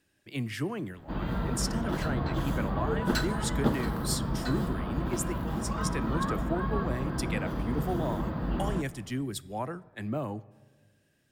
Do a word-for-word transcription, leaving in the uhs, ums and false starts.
enjoying your lawn instead of trying to keep it alive, there's good news. TruGreen is the easiest and most affordable way to get a beautiful lawn. All you have to do is water and mow